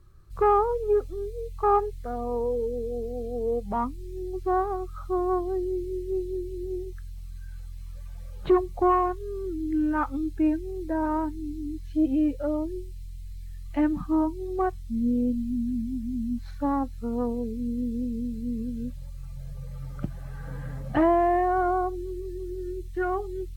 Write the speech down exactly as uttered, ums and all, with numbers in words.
có những con tàu băng ra khơi, trong quán lặng tiếng đàn. Chị ơi, em hướng mắt nhìn xa vời, em trong